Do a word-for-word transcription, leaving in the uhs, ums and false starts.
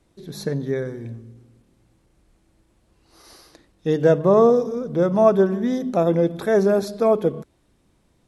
Seigneur. Et d'abord, demande-lui par une très instante